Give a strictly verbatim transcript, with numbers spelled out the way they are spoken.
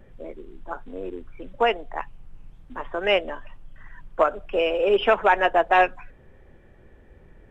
del dos mil cincuenta, más o menos, porque ellos van a tratar